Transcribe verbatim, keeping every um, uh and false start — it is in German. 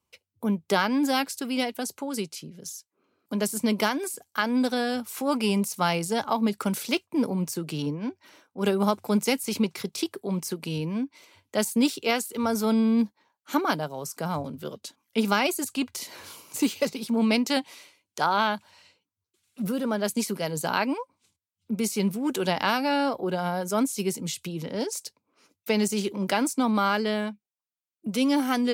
Und dann sagst du wieder etwas Positives. Und das ist eine ganz andere Vorgehensweise, auch mit Konflikten umzugehen oder überhaupt grundsätzlich mit Kritik umzugehen, dass nicht erst immer so ein Hammer daraus gehauen wird. Ich weiß, es gibt sicherlich Momente, da würde man das nicht so gerne sagen. Ein bisschen Wut oder Ärger oder Sonstiges im Spiel ist. Wenn es sich um ganz normale Dinge handelt,